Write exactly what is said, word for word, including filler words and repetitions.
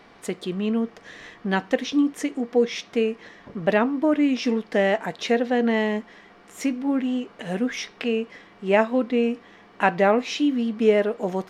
minut na tržnici u pošty brambory žluté a červené, cibuli, hrušky, jahody a další výběr ovoce.